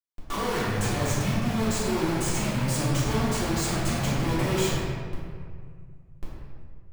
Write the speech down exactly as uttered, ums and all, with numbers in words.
Experience teams and twenty strategic locations.